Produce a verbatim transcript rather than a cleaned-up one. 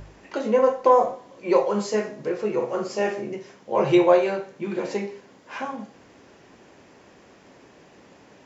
Because you never talk your own self, breakfast your own self, all haywire. You just say how.